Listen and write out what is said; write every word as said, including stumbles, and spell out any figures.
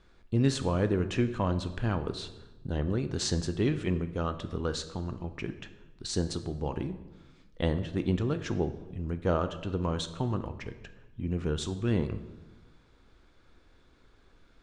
In this way, there are two kinds of powers, namely the sensitive in regard to the less common object, the sensible body, and the intellectual in regard to the most common object, universal being.